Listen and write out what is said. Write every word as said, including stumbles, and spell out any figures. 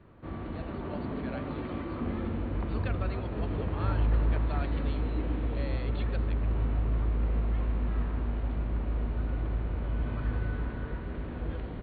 E elas possam gerar resultados. Eu não quero dar nenhuma fórmula mágica, não quero dar aqui nenhum é, dica secreta.